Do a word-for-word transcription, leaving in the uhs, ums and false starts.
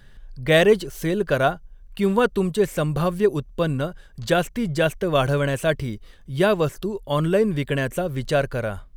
Garage sale करा किंवा तुमचे संभाव्य उत्पन्न जास्तीत जास्त वाढवण्यासाठी या वस्तू ऑनलाइन विकण्याचा विचार करा.